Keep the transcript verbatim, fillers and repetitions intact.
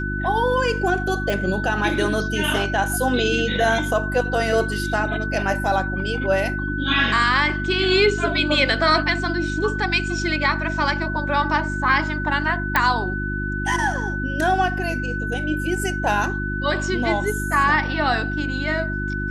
Oi, quanto tempo? Nunca mais deu notícia, hein? Tá sumida. Só porque eu tô em outro estado, não quer mais falar comigo, é? Ah, que isso, menina? Tava pensando justamente em te ligar pra falar que eu comprei uma passagem pra Natal. Não acredito. Vem me visitar. Vou te Nossa. visitar e ó, eu queria